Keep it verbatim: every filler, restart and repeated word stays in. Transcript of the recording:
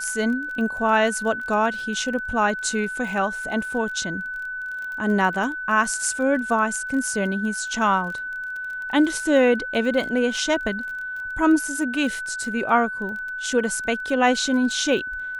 person inquires what god he should apply to for health and fortune. Another asks for advice concerning his child. And a third, evidently a shepherd, promises a gift to the oracle should a speculation in sheep